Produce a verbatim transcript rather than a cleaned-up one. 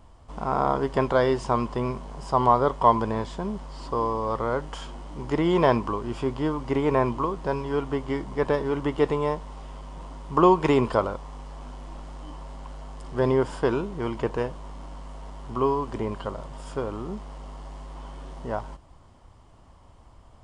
uh, we can try something some other combination. So red, green and blue. If you give green and blue, then you will be get a, you will be getting a blue green color. When you fill, you will get a blue green color. Fill, yeah.